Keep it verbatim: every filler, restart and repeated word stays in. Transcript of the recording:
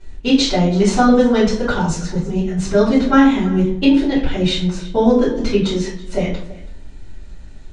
Each day, Miss Sullivan went to the classes with me and spelled into my hand with infinite patience all that the teachers said.